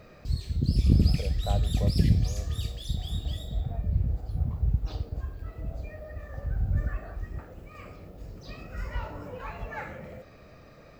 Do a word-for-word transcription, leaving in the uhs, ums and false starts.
Trancado em corpo humano, né?